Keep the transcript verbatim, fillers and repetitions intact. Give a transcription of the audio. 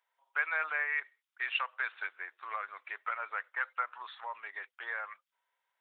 Penelei és a pé cé dé tulajdonképpen, ezek ketten, plusz van még egy pé em